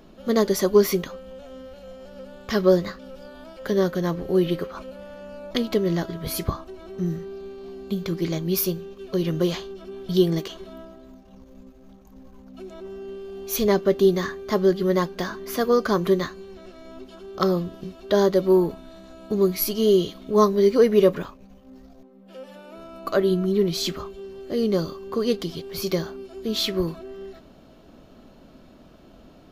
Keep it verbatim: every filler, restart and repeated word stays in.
Manakta Sagosino Tabana Kana Kanabu Oirigaba Item the Lucky Basibo Hm Into Gilan missing Oirambaya Ying Lake Sinapatina Tabulgi Manakta Sagol Kamtuna Um Dadabu Umang Sigi Wang Malaki Oibirabro Kari Minu Shibo I know Go get Gigit Basida Shibu